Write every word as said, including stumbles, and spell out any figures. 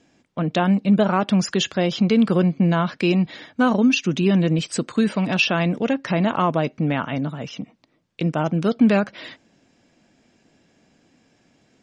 Und dann in Beratungsgesprächen den Gründen nachgehen, warum Studierende nicht zur Prüfung erscheinen oder keine Arbeiten mehr einreichen. In Baden-Württemberg